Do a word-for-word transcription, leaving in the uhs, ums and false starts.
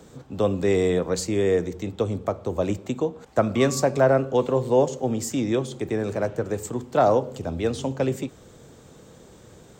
donde recibe distintos impactos balísticos. También se aclaran otros dos homicidios que tienen el carácter de frustrado, que también son calificados.